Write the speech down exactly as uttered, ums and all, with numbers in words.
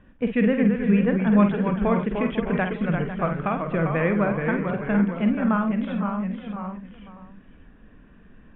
If you live in Sweden and want to support the future production of this podcast, you are very welcome to send any amount